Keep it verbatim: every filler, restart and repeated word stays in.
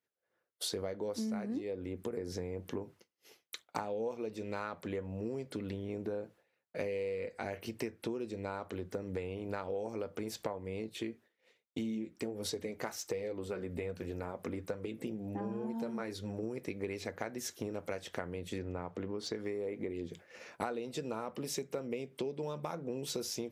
Você vai gostar uhum. de ir ali, por exemplo. A orla de Nápoles é muito linda. É, a arquitetura de Nápoles também, na orla principalmente. E tem, você tem castelos ali dentro de Nápoles. E também tem muita, ah. mas muita igreja. A cada esquina praticamente de Nápoles você vê a igreja. Além de Nápoles, você também toda uma bagunça assim,